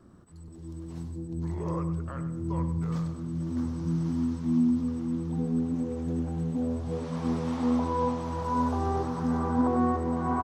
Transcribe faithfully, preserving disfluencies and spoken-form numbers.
Blood and thunder.